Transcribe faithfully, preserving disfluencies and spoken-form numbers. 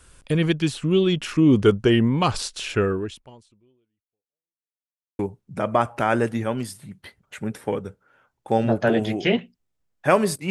And if it is really true that they must share responsibility da Batalha de Helm's Deep. Acho muito foda. Como Batalha de quê? Helm's Deep